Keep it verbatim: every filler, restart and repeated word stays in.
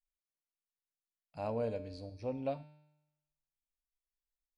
Ah ouais, la maison jaune là?